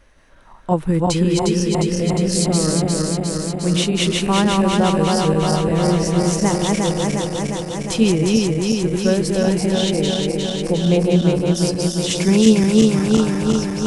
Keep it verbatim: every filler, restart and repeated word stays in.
of her tears and sorrows, when she should find her lovers snatched, tears, the first of his shed, for many, many, streaming.